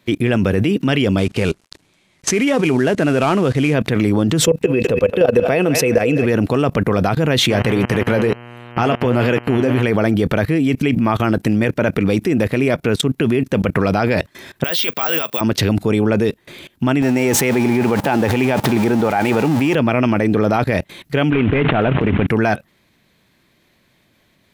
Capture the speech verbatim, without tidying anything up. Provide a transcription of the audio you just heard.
Ilamparithi Maria Michael. சிரியாவில் உள்ள தனது ராணுவ ஹெலிகாப்டரில் ஒன்று சுட்டு வீழ்த்தப்பட்டு அதில் பயணம் செய்த ஐந்து பேரும் கொல்லப்பட்டுள்ளதாக ரஷ்யா தெரிவித்திருக்கிறது. அலப்போ நகருக்கு உதவிகளை வழங்கிய பிறகு இத்லிப் மாகாணத்தின் மேற்பரப்பில் வைத்து இந்த ஹெலிகாப்டர் சுட்டு வீழ்த்தப்பட்டுள்ளதாக ரஷ்ய பாதுகாப்பு அமைச்சகம் கூறியுள்ளது. மனிதநேய சேவையில் ஈடுபட்ட அந்த ஹெலிகாப்டரில் இருந்தோர் அனைவரும் வீர மரணம் அடைந்துள்ளதாக கிரெம்ளின் பேச்சாளர் குறிப்பிட்டுள்ளார்.